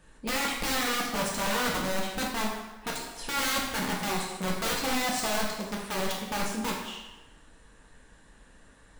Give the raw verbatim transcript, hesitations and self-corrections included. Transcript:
Your experience was to allow the word pepper at throughout Pentecost, referring to yourself to the first because of which.